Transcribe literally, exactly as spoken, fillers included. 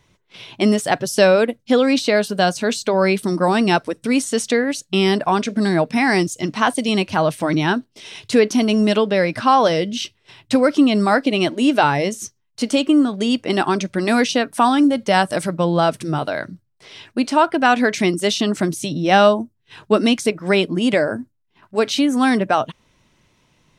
In this episode, Hillary shares with us her story from growing up with three sisters and entrepreneurial parents in Pasadena, California, to attending Middlebury College, to working in marketing at Levi's, to taking the leap into entrepreneurship following the death of her beloved mother. We talk about her transition from C E O, what makes a great leader, what she's learned about